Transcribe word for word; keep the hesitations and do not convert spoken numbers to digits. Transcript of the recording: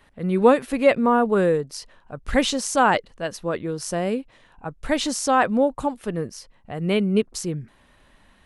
And you won't forget my words. A precious sight, that's what you'll say. A precious sight more confidence, and then nips him.